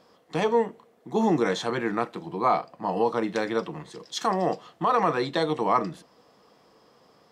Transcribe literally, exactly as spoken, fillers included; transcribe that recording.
だいぶごふんぐらい喋れるなってことが、まあお分かりいただけたと思うんですよ。しかも、まだまだ言いたいことはあるんです。